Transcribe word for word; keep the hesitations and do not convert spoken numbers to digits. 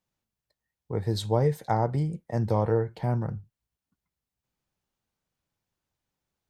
with his wife Abby and daughter Cameron.